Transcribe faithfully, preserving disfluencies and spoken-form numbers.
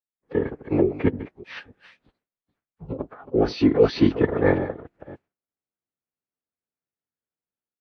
惜しい、惜しいけどね。